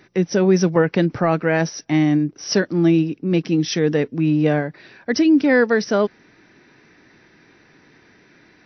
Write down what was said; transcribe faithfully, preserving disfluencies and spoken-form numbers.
It's always a work in progress, and certainly making sure that we are, are taking care of ourselves.